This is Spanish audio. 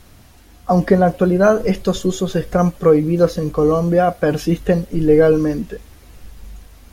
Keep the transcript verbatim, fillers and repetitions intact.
Aunque en la actualidad estos usos están prohibidos en Colombia, persisten ilegalmente.